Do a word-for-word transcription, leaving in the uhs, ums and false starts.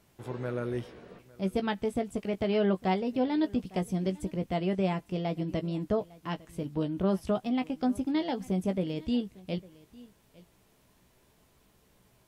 Conforme a la ley. Este martes el secretario local leyó la notificación del secretario de aquel ayuntamiento, Axel Buenrostro, en la que consigna la ausencia del edil. El